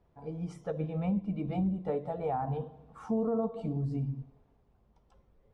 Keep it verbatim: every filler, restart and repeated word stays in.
e gli stabilimenti di vendita italiani furono chiusi.